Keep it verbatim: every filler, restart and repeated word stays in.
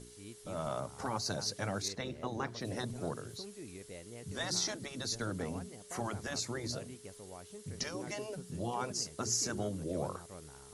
uh, process at our state election headquarters. This should be disturbing for this reason. Dugin wants a civil war.